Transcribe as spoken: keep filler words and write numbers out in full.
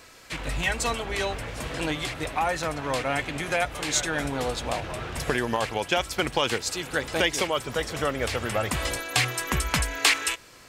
Keep the hands on the wheel and the, the eyes on the road, and I can do that from the steering wheel as well. It's pretty remarkable. Jeff, it's been a pleasure. Steve, great. Thank Thanks you. so much, and thanks for joining us, everybody.